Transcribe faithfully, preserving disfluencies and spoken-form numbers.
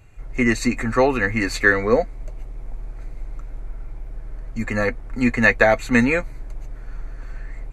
heated seat controls and your heated steering wheel. You connect, you connect apps menu.